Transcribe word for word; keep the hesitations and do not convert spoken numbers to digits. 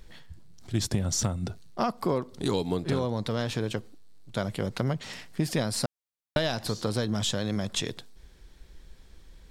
Christian Sand. Akkor jól mondtam. Jól mondtam elsőre, csak utána kivettem meg. Christian Sand lejátszotta az egymás elleni meccsét.